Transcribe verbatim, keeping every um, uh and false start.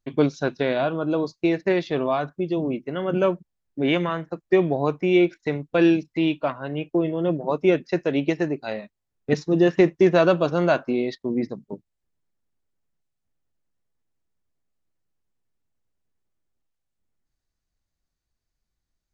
बिल्कुल सच है यार। मतलब उसकी ऐसे शुरुआत भी जो हुई थी ना, मतलब ये मान सकते हो बहुत ही एक सिंपल सी कहानी को इन्होंने बहुत ही अच्छे तरीके से दिखाया है। इस वजह से इतनी ज्यादा पसंद आती है ये स्टोरी सबको।